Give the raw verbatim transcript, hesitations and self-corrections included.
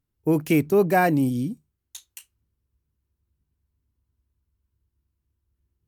Òkè tó ga nìyí.